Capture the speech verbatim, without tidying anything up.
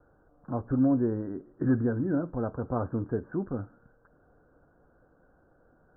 Alors tout le monde est, est le bienvenu hein, pour la préparation de cette soupe.